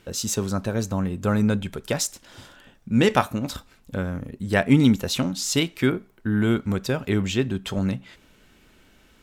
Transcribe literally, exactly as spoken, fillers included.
si ça vous intéresse dans les, dans les notes du podcast. Mais par contre, il euh, y a une limitation, c'est que le moteur est obligé de tourner